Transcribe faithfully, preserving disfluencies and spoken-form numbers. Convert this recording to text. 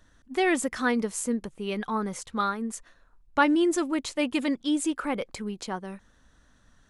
There is a kind of sympathy in honest minds, by means of which they give an easy credit to each other.